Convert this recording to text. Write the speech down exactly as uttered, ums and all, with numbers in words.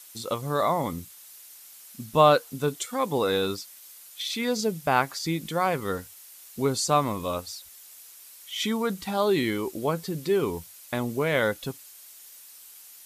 of her own. But the trouble is, she is a backseat driver with some of us. She would tell you what to do and where to